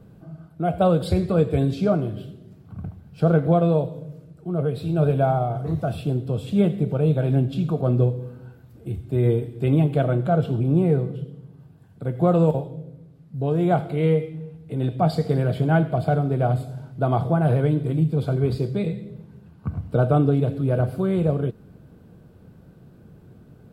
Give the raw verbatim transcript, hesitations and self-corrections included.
no ha estado exento de tensiones. Yo recuerdo unos vecinos de la ruta ciento siete, por ahí Carelón Chico, cuando este, tenían que arrancar sus viñedos. Recuerdo bodegas que en el pase generacional pasaron de las damajuanas de veinte litros al B S P, tratando de ir a estudiar afuera.